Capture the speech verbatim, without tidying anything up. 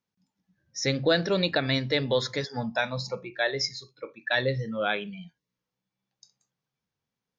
Se encuentra únicamente en bosques montanos tropicales y subtropicales de Nueva Guinea.